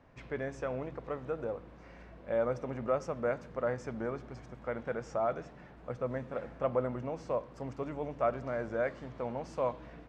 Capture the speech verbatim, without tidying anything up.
experiência única para a vida dela. É, nós estamos de braços abertos para recebê-las, pessoas que ficarem interessadas. Nós também tra trabalhamos não só, somos todos voluntários na ESEC, então não só